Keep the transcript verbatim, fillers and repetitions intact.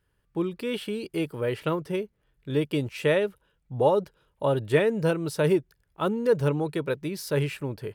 पुलकेशी एक वैष्णव थे, लेकिन शैव, बौद्ध और जैन धर्म सहित अन्य धर्मों के प्रति सहिष्णु थे।